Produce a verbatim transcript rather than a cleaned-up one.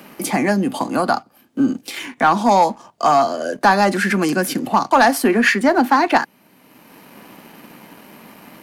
前任女朋友的。嗯，然后呃，大概就是这么一个情况。后来随着时间的发展，